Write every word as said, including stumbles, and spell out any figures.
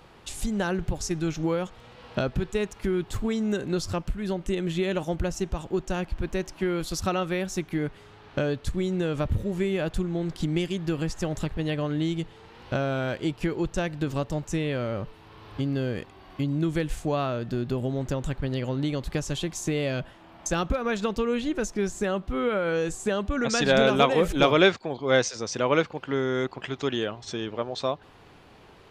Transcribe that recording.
finale pour ces deux joueurs. Euh, peut-être que Twin ne sera plus en T M G L remplacé par Otak. Peut-être que ce sera l'inverse et que euh, Twin va prouver à tout le monde qu'il mérite de rester en Trackmania Grand League. Euh, et que Otak devra tenter euh, une, une nouvelle fois de, de remonter en Trackmania Grand League. En tout cas, sachez que c'est euh, c'est un peu un match d'anthologie parce que c'est un peu euh, c'est un peu le ah, match la, de la, la relève. La relève contre, ouais, c'est ça, c'est la relève contre le contre le taulier. Hein. C'est vraiment ça.